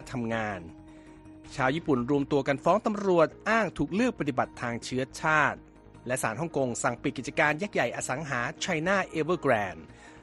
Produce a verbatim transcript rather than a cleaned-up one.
ทำงานชาวญี่ปุ่นรวมตัวกันฟ้องตำรวจอ้างถูกเลือกปฏิบัติทางเชื้อชาติและศาลฮ่องกงสั่งปิดกิจการยักษ์ใหญ่อสังหา China Evergrande